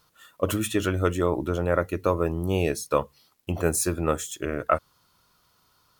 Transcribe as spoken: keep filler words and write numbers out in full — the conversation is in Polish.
Oczywiście, jeżeli chodzi o uderzenia rakietowe, nie jest to intensywność